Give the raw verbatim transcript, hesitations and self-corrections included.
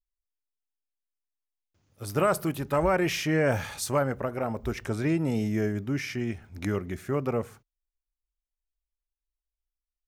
Здравствуйте, товарищи! С вами программа «Точка зрения» и ее ведущий Георгий Федоров.